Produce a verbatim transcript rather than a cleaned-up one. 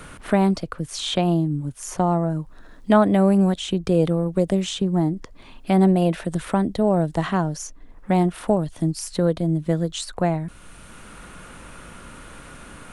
frantic with shame, with sorrow, not knowing what she did or whither she went, Anna made for the front door of the house, ran forth and stood in the village square.